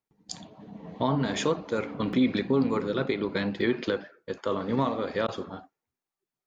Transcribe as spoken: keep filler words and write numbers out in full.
Anne Schotter on piibli kolm korda läbi lugenud ja ütleb, et tal on Jumalaga hea suhe.